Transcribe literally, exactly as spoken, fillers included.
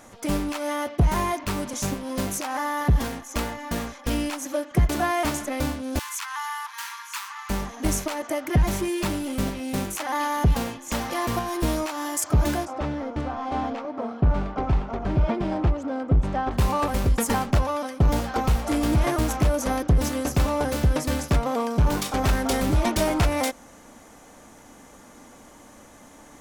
Ты мне опять будешь сниться, из ВК твоя страница, без фотографий лица. Я поняла, сколько стоит твоя любовь. Мне не нужно быть с тобой, быть собой. Ты не успел за той звездой, той звездой. Она не гоняет.